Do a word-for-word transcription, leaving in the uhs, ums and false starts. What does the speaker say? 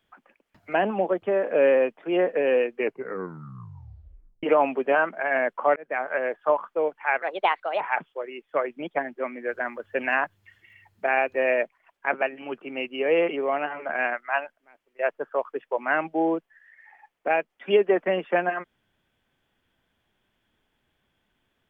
من موقع که توی ایران بودم کار ساخت و طراحی دستگاه حفاری سایزمیک انجام میدادم واسه نفت. بعد اولین مولتی مدیای ایران هم من مسئولیت ساختش با من بود. بعد توی دتنشن هم